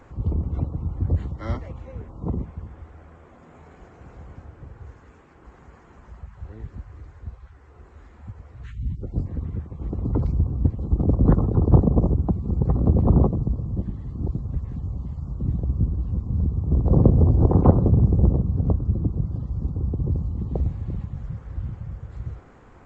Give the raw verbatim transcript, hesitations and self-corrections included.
Huh?